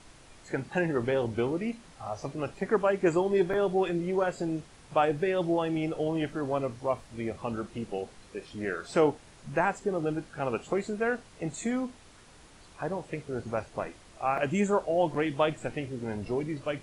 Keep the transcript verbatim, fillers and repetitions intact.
It's competitive availability. Uh, something like TinkerBike is only available in the U S, and by available I mean only if you're one of roughly one hundred people this year. So that's going to limit kind of the choices there. And two, I don't think they're the best bike. Uh, these are all great bikes. I think you're going to enjoy these bikes